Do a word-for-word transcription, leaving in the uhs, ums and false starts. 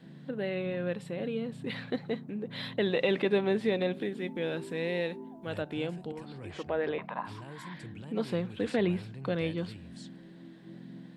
de ver series. el, el que te mencioné al principio, de hacer matatiempos y sopa de letras. No sé, estoy feliz con ellos.